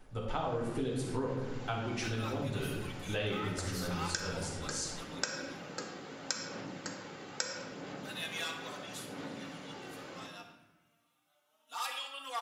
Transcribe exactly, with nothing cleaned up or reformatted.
The power of Phillips Brook, at which many wondered, lay in its tremendous earnestness.